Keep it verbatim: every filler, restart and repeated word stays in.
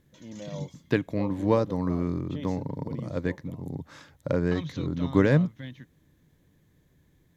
tel qu'on le voit dans le, dans, avec nos, avec euh, nos golems.